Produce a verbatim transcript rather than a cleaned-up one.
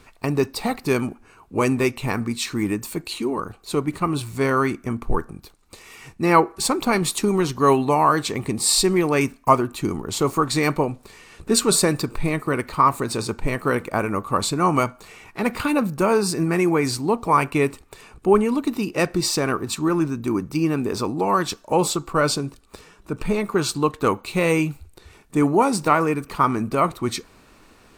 and detect them when they can be treated for cure. So it becomes very important. Now, sometimes tumors grow large and can simulate other tumors. So, for example, this was sent to Pancreatic Conference as a pancreatic adenocarcinoma, and it kind of does in many ways look like it, but when you look at the epicenter, it's really the duodenum. There's a large ulcer present. The pancreas looked okay. There was dilated common duct, which